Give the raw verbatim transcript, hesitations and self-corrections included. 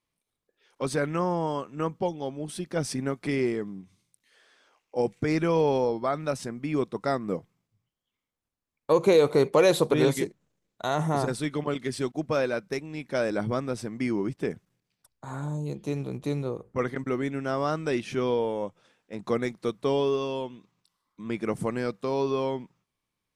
O sea, no, no pongo música, sino que mm, opero bandas en vivo tocando. Ok, ok, por eso, Soy pero yo el que, sí. o sea, Ajá. soy como el que se ocupa de la técnica de las bandas en vivo, ¿viste? Ay, entiendo, entiendo. Por ejemplo, viene una banda y yo eh, conecto todo, microfoneo todo,